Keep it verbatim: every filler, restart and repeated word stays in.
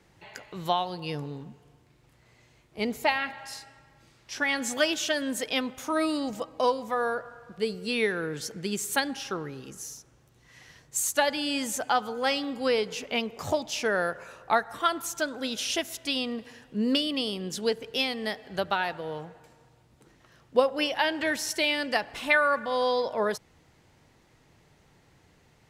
volume. In fact, translations improve over the years, the centuries. Studies of language and culture are constantly shifting meanings within the Bible. What we understand a parable or a